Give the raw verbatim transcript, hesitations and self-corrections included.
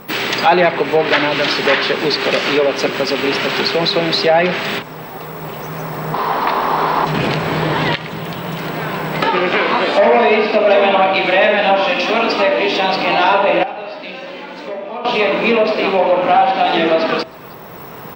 Ali ako Bog da, nadam se da će uskoro i ova crkva zablistati u svom svojom sjaju. Ovo je istovremeno i vreme naše čvrste hrišćanske nade i radosti zbog Božje milostivog opraštanja i vaskrsenja.